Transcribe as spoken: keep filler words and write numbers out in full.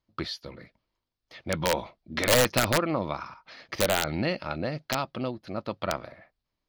pistoli. Nebo Gréta Hornová, která ne a ne kápnout na to pravé.